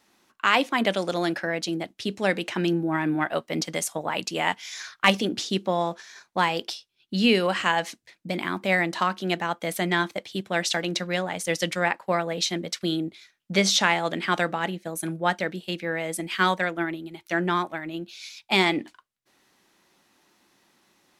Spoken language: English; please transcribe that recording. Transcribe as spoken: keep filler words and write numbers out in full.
I find it a little encouraging that people are becoming more and more open to this whole idea. I think people like you have been out there and talking about this enough that people are starting to realize there's a direct correlation between this child and how their body feels and what their behavior is and how they're learning and if they're not learning. And